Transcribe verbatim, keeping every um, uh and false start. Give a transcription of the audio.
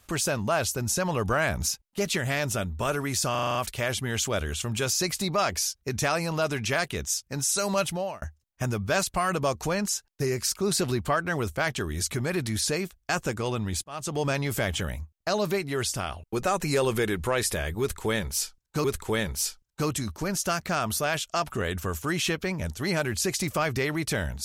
percent less than similar brands. Get your hands on buttery soft cashmere sweaters from just sixty bucks, Italian leather jackets, and so much more. And the best part about Quince, they exclusively partner with factories committed to safe, ethical, and responsible manufacturing. Elevate your style without the elevated price tag with Quince. Go with Quince. Go to quince.com slash upgrade for free shipping and three sixty-five day returns.